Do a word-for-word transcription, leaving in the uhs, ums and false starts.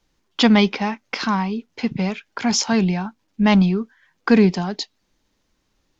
Jamaica, cau, pupur, croeshoelio, menyw, gwrywdod.